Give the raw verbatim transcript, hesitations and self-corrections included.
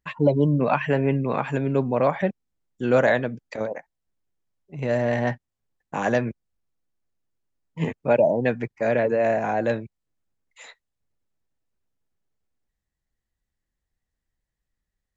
احلى منه احلى منه احلى منه بمراحل. الورق عنب بالكوارع. ياه، عالمي. ورق عنب بالكوارع ده عالمي.